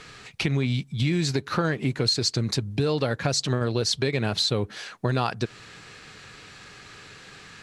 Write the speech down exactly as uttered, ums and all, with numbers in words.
can we use the current ecosystem to build our customer list big enough so we're not